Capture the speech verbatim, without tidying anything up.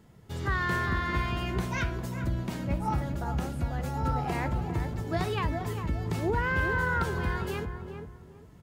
Time! There's some bubbles floating through the air. William! Wow! William!